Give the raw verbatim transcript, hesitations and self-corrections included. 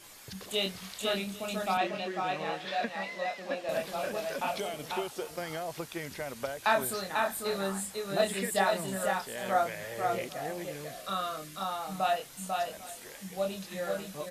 did turning twenty-five and five after that point look the way that I thought it was. I'm trying to twist that thing off. Look at him trying to back. Absolutely not. Absolutely, it was it was just zapped from from. Um, um, but but what a year.